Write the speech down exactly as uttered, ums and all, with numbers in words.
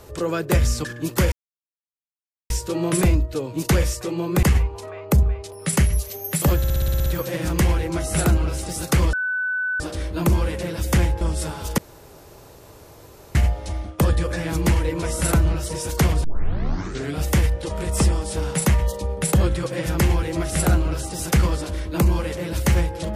Prova adesso, in questo momento, in questo momento. Odio e amore mai saranno la stessa cosa. L'amore e l'affetto, odio e amore mai saranno la stessa cosa. L'affetto preziosa. Odio e amore mai saranno la stessa cosa. L'amore e l'affetto.